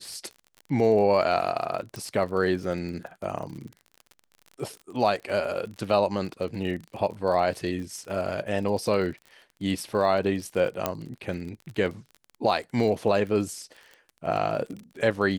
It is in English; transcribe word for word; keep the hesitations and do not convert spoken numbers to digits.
more uh, discoveries and um, like uh, development of new hop varieties uh, and also yeast varieties that um, can give like more flavors. Uh, every